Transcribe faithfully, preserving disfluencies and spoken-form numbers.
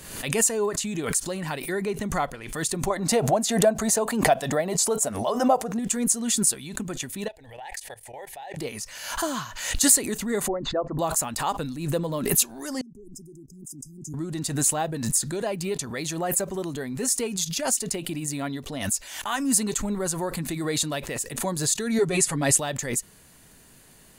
I guess I owe it to you to explain how to irrigate them properly. First important tip, once you're done pre-soaking, cut the drainage slits and load them up with nutrient solutions so you can put your feet up and relax for four or five days. Ah, just set your three or four inch delta blocks on top and leave them alone. It's really important to give your plants some time to root into the slab, and it's a good idea to raise your lights up a little during this stage just to take it easy on your plants. I'm using a twin reservoir configuration like this. It forms a sturdier base for my slab trays.